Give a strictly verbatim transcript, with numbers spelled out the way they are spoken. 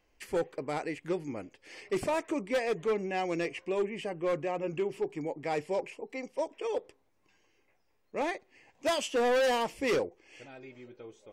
fuck about this government. If I could get a gun now and explosives, I'd go down and do fucking what Guy Fawkes fucking fucked up. Right? That's the way I feel. Can I leave you with those thoughts?